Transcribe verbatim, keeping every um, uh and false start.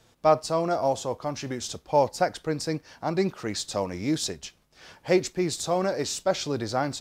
Bad toner also contributes to poor text printing and increased toner usage. H P's toner is specially designed